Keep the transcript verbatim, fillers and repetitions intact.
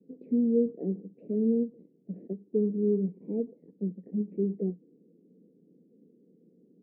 for two years as the chairman, effectively the head of the country's government.